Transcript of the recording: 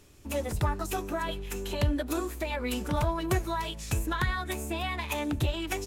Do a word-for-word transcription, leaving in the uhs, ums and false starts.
With a sparkle so bright came the blue fairy, glowing with light. She smiled at Santa and gave a